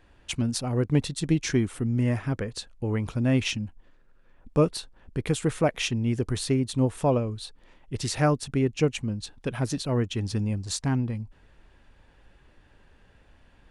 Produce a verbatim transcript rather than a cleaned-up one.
attachments are admitted to be true from mere habit or inclination, but because reflection neither precedes nor follows, it is held to be a judgment that has its origins in the understanding.